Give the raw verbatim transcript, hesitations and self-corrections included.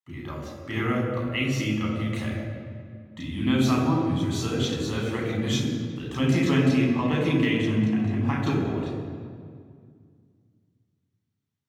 b dot bera dot a c dot u k. Do you know someone whose research deserves recognition? The twenty twenty Public Engagement and Impact Award